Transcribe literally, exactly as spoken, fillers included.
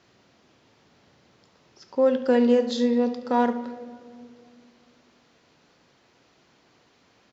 сколько лет живет карп